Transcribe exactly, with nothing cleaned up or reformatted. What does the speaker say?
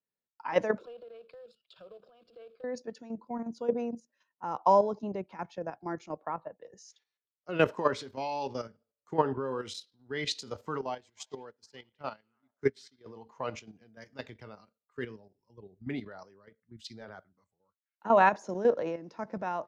either planted acres, total planted acres between corn and soybeans, uh, all looking to capture that marginal profit boost. And of course, if all the corn growers race to the fertilizer store at the same time, you could see a little crunch, and, and that, that could kind of create a little a little mini rally, right? We've seen that happen before. Oh, absolutely. And talk about